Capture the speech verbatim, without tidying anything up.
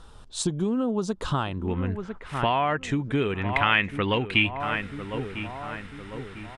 Saguna was a kind woman, far too good and kind for Loki.